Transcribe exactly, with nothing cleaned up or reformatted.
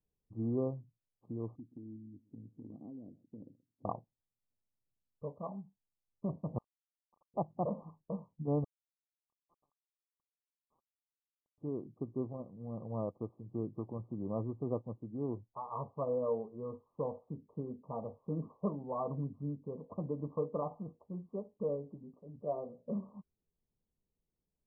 dia que eu fiquei sem celular. Aliás, pera, calma. Tô calmo. Não, que, que teve uma, uma, uma época assim que, eu- que eu consegui, mas você já conseguiu? Ah, Rafael, eu só fiquei, cara, sem celular um dia inteiro quando ele foi pra assistência técnica, cara.